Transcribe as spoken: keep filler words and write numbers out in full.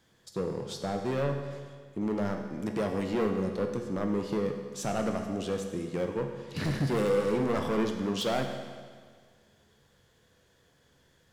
στο στάδιο. Ήμουνα νηπιαγωγείο ήμουνα τότε, θυμάμαι, είχε σαράντα βαθμούς ζέστη, Γιώργο, και ήμουνα χωρίς μπλούζα.